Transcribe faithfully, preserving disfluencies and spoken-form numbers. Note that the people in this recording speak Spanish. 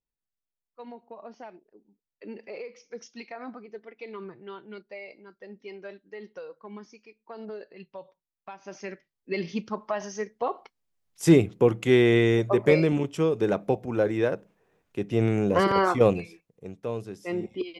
Como, cu- o sea, n- ex- explícame un poquito porque no, me, no, no te, no te entiendo del, del todo. ¿Cómo así que cuando el pop pasa a ser, del hip hop pasa a ser pop? Sí, porque Ok. depende mucho de la popularidad que tienen las Ah, ok. canciones. Entonces, Te si,